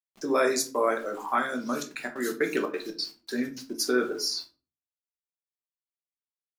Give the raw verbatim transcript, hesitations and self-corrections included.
Delays by Ohio motor carrier regulators doomed the service.